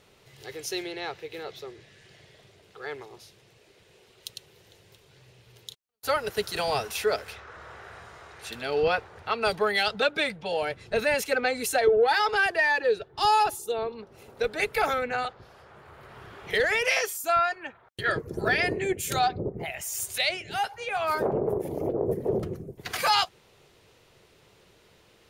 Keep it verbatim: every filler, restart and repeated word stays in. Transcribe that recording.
I can see me now picking up some grandmas. I'm starting to think you don't like the truck. But you know what? I'm gonna bring out the big boy. The thing that's gonna make you say, wow, my dad is awesome. The big kahuna. Here it is, son. Your brand new truck has state of the art cup.